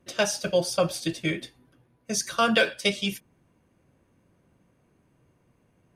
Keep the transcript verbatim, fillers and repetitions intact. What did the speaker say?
detestable substitute. His conduct to Heathcliff